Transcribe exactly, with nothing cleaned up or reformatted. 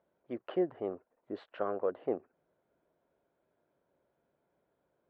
You killed him. You strangled him.